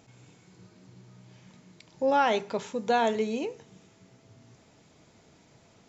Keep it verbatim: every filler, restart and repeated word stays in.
лайков удали